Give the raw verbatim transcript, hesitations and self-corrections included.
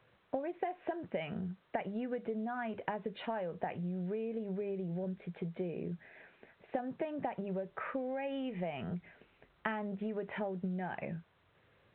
Or is there something that you were denied as a child that you really, really wanted to do? Something that you were craving and you were told no?